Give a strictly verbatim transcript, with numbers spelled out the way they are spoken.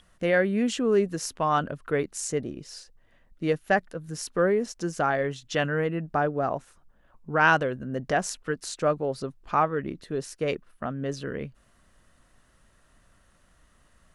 They are usually the spawn of great cities, the effect of the spurious desires generated by wealth, rather than the desperate struggles of poverty to escape from misery.